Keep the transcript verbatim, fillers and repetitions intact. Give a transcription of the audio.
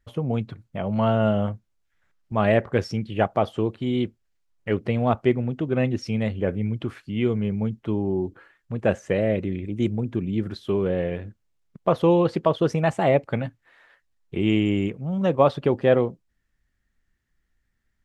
Gosto muito. É uma, uma época assim que já passou que eu tenho um apego muito grande assim, né? Já vi muito filme, muito muita série, li muito livro, sou é... passou, se passou assim nessa época, né? E um negócio que eu quero